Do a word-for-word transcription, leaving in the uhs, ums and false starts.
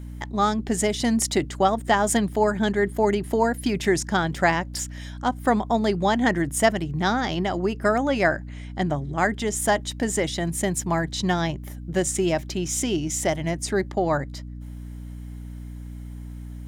Long positions to twelve thousand four hundred forty-four futures contracts, up from only one hundred seventy-nine a week earlier, and the largest such position since March ninth, the C F T C said in its report.